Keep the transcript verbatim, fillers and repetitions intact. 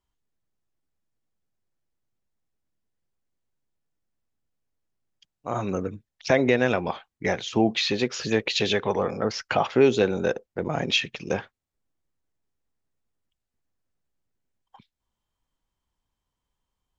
Anladım. Sen genel ama yani soğuk içecek, sıcak içecek olarak mesela kahve özelinde de mi aynı şekilde?